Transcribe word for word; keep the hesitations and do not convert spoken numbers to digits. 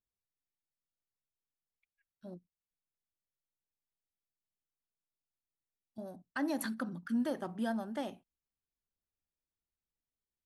어, 어. 아니야, 잠깐만. 근데 나 미안한데,